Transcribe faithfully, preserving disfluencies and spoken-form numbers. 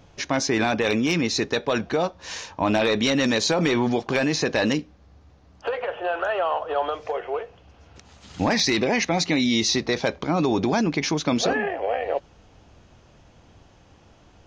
Je pense que c'est l'an dernier, mais c'était pas le cas. On aurait bien aimé ça, mais vous vous reprenez cette année. Tu sais que finalement, ils ont, ils ont même pas joué. Oui, c'est vrai. Je pense qu'ils s'étaient fait prendre aux douanes ou quelque chose comme ça. Oui, oui.